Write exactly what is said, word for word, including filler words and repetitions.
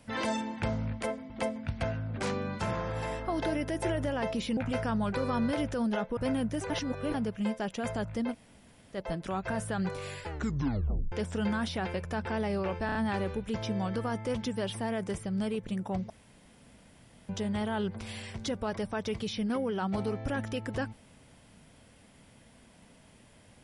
Autoritățile de la Chișinău, Republica Moldova, merită un raport P N D despre cum a îndeplinit această temă pentru acasă. Cât de frâna și afecta calea europeană a Republicii Moldova tergiversarea desemnării prin concurs general. Ce poate face Chișinăul la modul practic dacă